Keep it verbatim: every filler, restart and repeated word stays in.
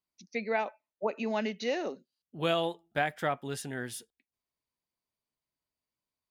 figure out what you want to do. Well, Backdrop listeners,